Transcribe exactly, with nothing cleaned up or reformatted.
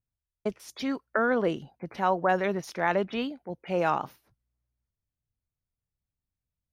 It's too early to tell whether the strategy will pay off.